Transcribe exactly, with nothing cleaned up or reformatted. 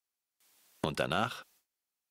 Und danach?